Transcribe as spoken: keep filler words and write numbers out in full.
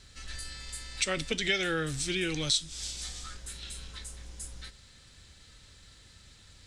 tried to put together a video lesson.